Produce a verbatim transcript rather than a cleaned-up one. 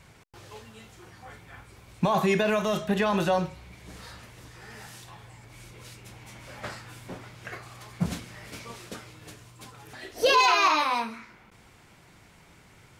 Martha, you better have those pyjamas on. Yeah!